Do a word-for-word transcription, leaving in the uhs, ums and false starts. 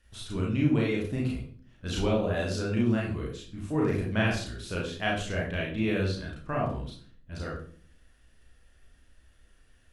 to a new way of thinking, as well as a new language, before they could master such abstract ideas and problems as our